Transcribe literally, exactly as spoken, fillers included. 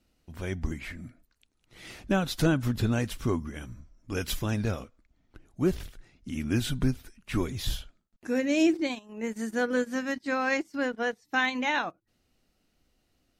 vibration. Now it's time for tonight's program. Let's find out with Elizabeth Joyce. Good evening. This is Elizabeth Joyce with Let's Find Out.